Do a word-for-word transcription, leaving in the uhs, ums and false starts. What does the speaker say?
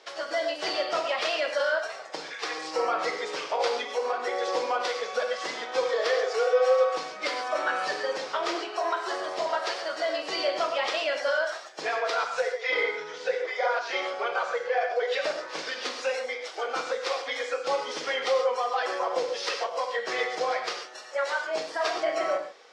Let me see you throw your hands up. For my niggas, only for my niggas, for my niggas, let me see you throw your hands up. This is for my sisters, only for my sisters, for my sisters, let me see you throw your hands up. Now when I say King, you say B I G. When I say bad boy killer, then you say me. When I say puppy, it's a funky stream word of my life. I wrote this shit, my fucking big white. Now my big toe, that little